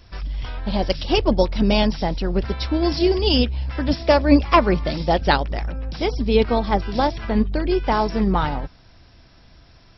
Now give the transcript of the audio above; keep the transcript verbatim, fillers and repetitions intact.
It has a capable command center with the tools you need for discovering everything that's out there. This vehicle has less than thirty thousand miles.